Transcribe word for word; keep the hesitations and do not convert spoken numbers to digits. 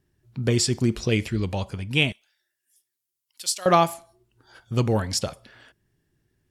basically play through the bulk of the game. To start off, the boring stuff.